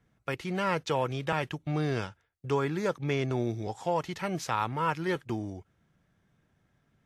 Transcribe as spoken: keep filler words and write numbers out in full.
ไปที่หน้าจอนี้ได้ทุกเมื่อโดยเลือกเมนูหัวข้อที่ท่านสามารถเลือกดู